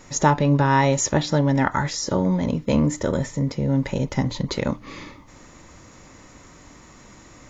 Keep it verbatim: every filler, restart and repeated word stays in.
stopping by, especially when there are so many things to listen to and pay attention to.